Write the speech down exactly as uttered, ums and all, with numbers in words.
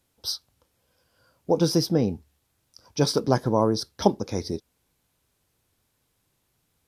What does this mean? Just that Black Aware is complicated.